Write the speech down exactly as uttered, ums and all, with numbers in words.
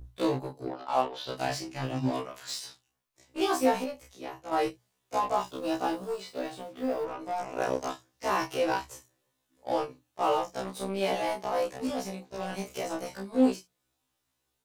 toukokuun alussa tai sitten hän on Moldovassa. Millaisia hetkiä tai tapahtumia tai muistoja sun työuran varrelta tää kevät on palauttanut sun mieleen, tai millaisia niin hetkiä sä oot ehkä muist-